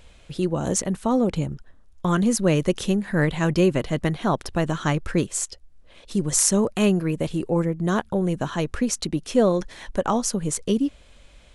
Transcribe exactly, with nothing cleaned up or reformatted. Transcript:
he was and followed him. On his way the king heard how David had been helped by the high priest. He was so angry that he ordered not only the high priest to be killed, but also his eighty